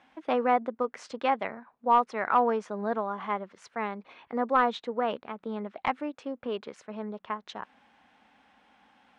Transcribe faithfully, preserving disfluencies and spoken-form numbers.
They read the books together, Walter always a little ahead of his friend, and obliged to wait at the end of every two pages for him to catch up.